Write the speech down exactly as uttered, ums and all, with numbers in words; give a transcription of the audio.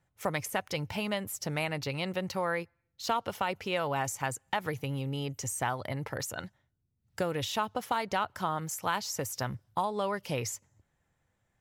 From accepting payments to managing inventory, Shopify P O S has everything you need to sell in person. Go to shopify.com slash system, all lowercase.